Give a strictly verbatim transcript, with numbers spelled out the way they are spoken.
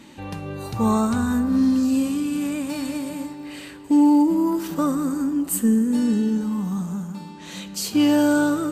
荒野无风自落，秋